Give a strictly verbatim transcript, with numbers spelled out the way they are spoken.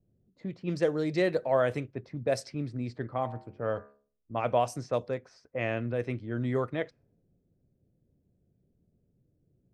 two teams that really did are, I think, the two best teams in the Eastern Conference, which are my Boston Celtics and I think your New York Knicks.